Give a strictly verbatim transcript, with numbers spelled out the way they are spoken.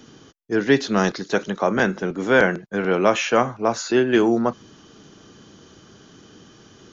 Irrid ngħid li teknikament il-Gvern irrilaxxa l-assi li huma